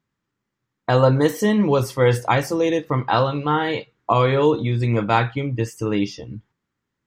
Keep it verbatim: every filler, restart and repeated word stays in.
Elemicin was first isolated from elamine oil using a vacuum distillation.